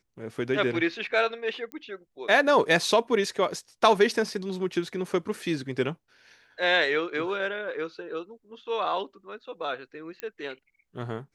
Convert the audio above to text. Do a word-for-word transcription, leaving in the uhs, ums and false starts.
Foi doideira. É por isso os caras não mexiam contigo, pô. É, não, é só por isso que eu... Talvez tenha sido um dos motivos que não foi pro físico, entendeu? É, eu, eu era... Eu, sei, eu não, não sou alto, não sou baixo, eu tenho um e setenta. Aham. Uhum.